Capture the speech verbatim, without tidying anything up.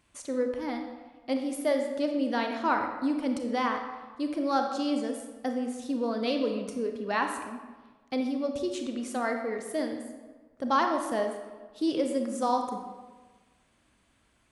to repent, and he says, give me thine heart. You can do that. You can love Jesus, at least he will enable you to if you ask him, and he will teach you to be sorry for your sins. The Bible says he is exalted